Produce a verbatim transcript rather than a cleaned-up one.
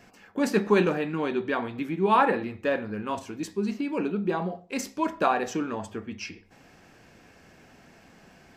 Questo è quello che noi dobbiamo individuare all'interno del nostro dispositivo e lo dobbiamo esportare sul nostro P C.